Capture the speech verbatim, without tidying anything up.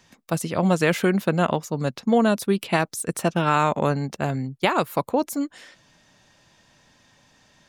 was ich auch mal sehr schön finde, auch so mit Monatsrecaps et cetera. Und ähm, ja, vor kurzem